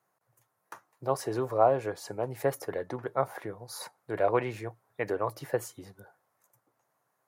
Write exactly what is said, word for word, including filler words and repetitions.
Dans ses ouvrages se manifeste la double influence de la religion et de l'antifascisme.